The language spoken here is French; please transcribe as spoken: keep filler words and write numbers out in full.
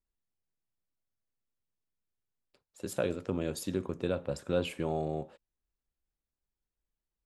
C'est ça exactement. Il y a aussi le côté là, parce que là, je suis en